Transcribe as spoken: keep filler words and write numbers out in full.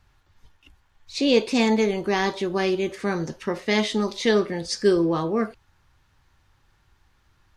She attended and graduated from the Professional Children's School while working.